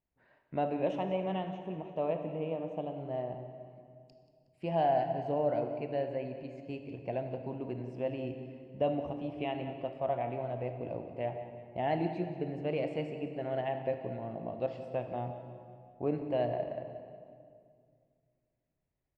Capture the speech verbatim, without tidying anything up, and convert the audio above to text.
ما بيبقاش عندي اي مانع نشوف المحتويات اللي هي مثلا آه، فيها هزار او كده، زي بيس كيك. الكلام ده كله بالنسبه لي دمه خفيف، يعني ممكن اتفرج عليه وانا باكل او بتاع. يعني أنا اليوتيوب بالنسبه لي اساسي جدا وانا قاعد باكل، ما ما اقدرش استغنى عنه. وانت؟